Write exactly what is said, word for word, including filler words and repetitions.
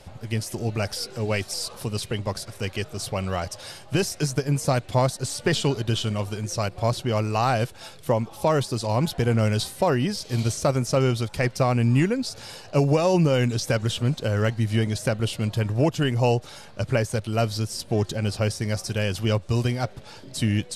against the All Blacks awaits for the Springboks if they get this one right. This is the Inside Pass, a special edition of the Inside Pass. We are live from Foresters Arms, better known as Forries, in the southern suburbs of Cape Town in Newlands, a well-known establishment, a rugby viewing establishment and watering hole, a place that loves its sport and is hosting us today as we are building up to